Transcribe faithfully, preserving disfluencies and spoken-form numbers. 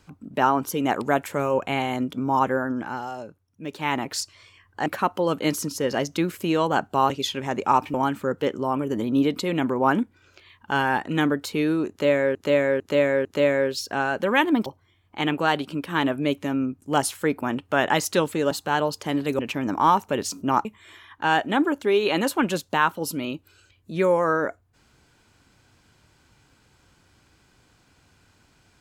balancing that retro and modern uh, mechanics. A couple of instances, I do feel that Boss should have had the option on for a bit longer than they needed to, number one. Uh, number two, there, there, there, there's uh, the random encounter. And I'm glad you can kind of make them less frequent, but I still feel like battles tended to go to turn them off, but it's not. Uh, number three, and this one just baffles me, your